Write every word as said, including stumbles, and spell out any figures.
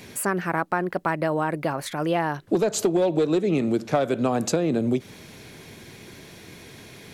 Pesan harapan kepada warga Australia. Well, that's the world we're living in with COVID nineteen and we